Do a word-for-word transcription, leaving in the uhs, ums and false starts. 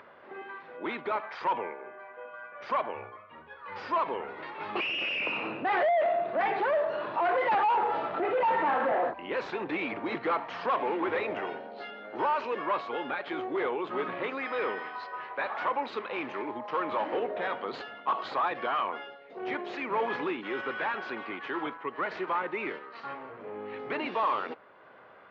We've got trouble. Trouble. Trouble. Mary, Rachel, on the double. Pick it up now, girl. Yes, indeed. We've got trouble with angels. Rosalind Russell matches Wills with Haley Mills, that troublesome angel who turns a whole campus upside down. Gypsy Rose Lee is the dancing teacher with progressive ideas. Benny Barnes